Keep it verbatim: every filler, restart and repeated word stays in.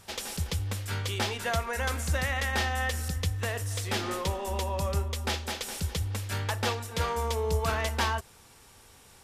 Keep me down when I'm sad, that's your role.